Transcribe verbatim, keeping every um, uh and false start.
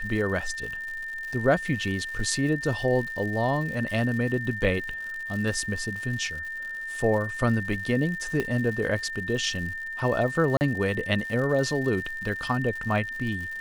to be arrested. The refugees proceeded to hold a long and animated debate on this misadventure, for from the beginning to the end of their expedition, however languid and irresolute their conduct might be,